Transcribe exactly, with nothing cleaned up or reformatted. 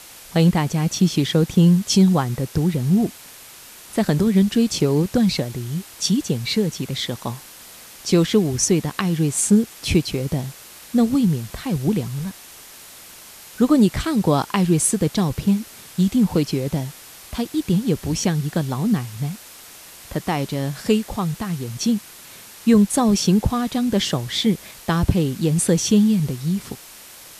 欢迎大家继续收听今晚的读人物。在很多人追求断舍离、极简设计的时候，九十五岁的艾瑞斯却觉得那未免太无聊了。如果你看过艾瑞斯的照片，一定会觉得她一点也不像一个老奶奶。她戴着黑框大眼镜，用造型夸张的首饰搭配颜色鲜艳的衣服，